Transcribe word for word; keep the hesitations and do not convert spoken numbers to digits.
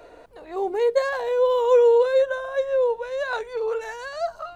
หนูอยู่ไม่ได้พ่อรู้ไม่ได้อยู่ไม่อยากอยู่แล้ว